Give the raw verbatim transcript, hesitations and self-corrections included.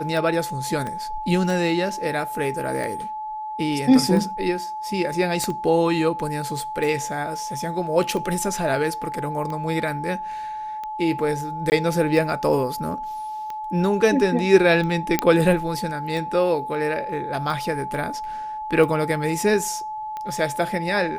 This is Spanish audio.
tenía varias funciones y una de ellas era freidora de aire. Y sí, entonces sí. ellos sí hacían ahí su pollo, ponían sus presas, se hacían como ocho presas a la vez porque era un horno muy grande y pues de ahí nos servían a todos, ¿no? Nunca entendí realmente cuál era el funcionamiento o cuál era la magia detrás, pero con lo que me dices, o sea, está genial.